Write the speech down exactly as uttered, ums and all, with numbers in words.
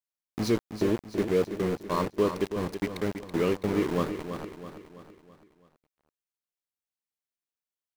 Dieser Quote wird über verantwortliche Entwicklung gehörig um die Ohren.